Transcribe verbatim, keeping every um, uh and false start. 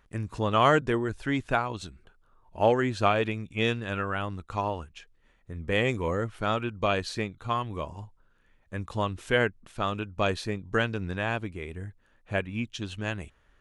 In Clonard there were three thousand, all residing in and around the college. In Bangor, founded by Saint Comgall, and Clonfert, founded by Saint Brendan the Navigator, had each as many.